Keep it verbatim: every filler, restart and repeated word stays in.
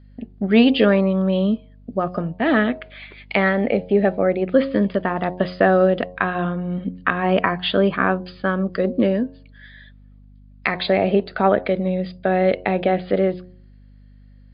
rejoining me, welcome back. And if you have already listened to that episode, um, I actually have some good news. Actually, I hate to call it good news, but I guess it is